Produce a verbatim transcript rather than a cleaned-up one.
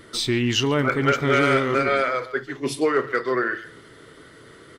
И желаем, конечно же... В таких условиях, в которых